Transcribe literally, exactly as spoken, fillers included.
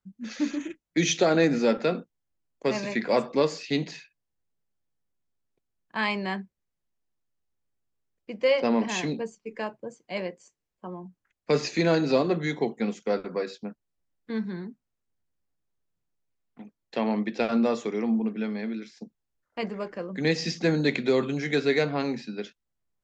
Üç taneydi zaten. Evet. Pasifik, Atlas, Hint. Aynen. Bir de Tamam. ha, Şimdi Pasifik Atlas. Evet. Tamam. Pasifik'in aynı zamanda Büyük Okyanus galiba ismi. Hı hı. Tamam, bir tane daha soruyorum. Bunu bilemeyebilirsin. Hadi bakalım. Güneş sistemindeki dördüncü gezegen hangisidir?